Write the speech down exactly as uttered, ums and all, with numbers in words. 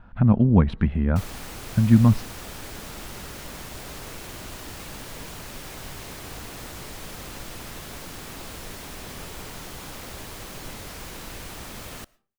cannot always be here, and you must...